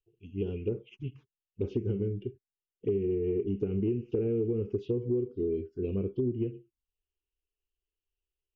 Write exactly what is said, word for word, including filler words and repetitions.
Lambda, básicamente. Eh, y también trae, bueno, este software que se llama Arturia,